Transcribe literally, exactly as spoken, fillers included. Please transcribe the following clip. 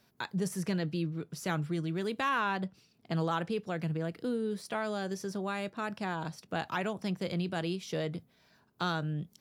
this is going to be sound really, really bad. And a lot of people are going to be like, ooh, Starla, this is a Y A podcast. But I don't think that anybody should um,